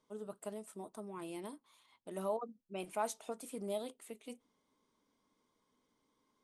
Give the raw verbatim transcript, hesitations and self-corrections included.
برضه بتكلم في نقطة معينة، اللي هو ما ينفعش تحطي في دماغك فكرة